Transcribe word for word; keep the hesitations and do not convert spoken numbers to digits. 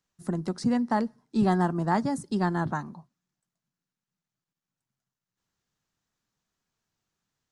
frente occidental y ganar medallas y ganar rango.